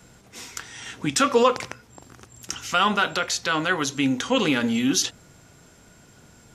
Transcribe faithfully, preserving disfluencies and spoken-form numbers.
We took a look, found that duct down there was being totally unused.